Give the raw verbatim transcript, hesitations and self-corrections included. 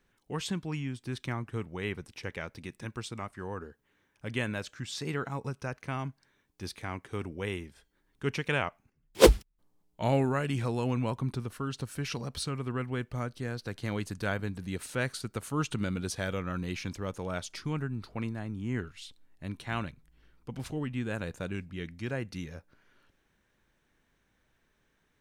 Or simply use discount code WAVE at the checkout to get ten percent off your order. Again, that's crusader outlet dot com, discount code WAVE. Go check it out. Alrighty, hello and welcome to the first official episode of the Red Wave Podcast. I can't wait to dive into the effects that the First Amendment has had on our nation throughout the last two hundred twenty-nine years and counting. But before we do that, I thought it would be a good idea